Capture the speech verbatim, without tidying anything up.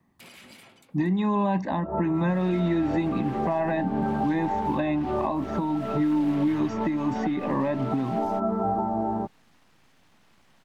The new lights are primarily using infrared wavelength, although you will still see a red glow.